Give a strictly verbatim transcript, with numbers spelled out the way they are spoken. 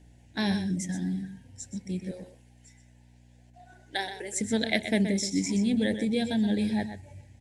Ah, misalnya seperti itu. Nah, principal advantage di sini berarti dia akan melihat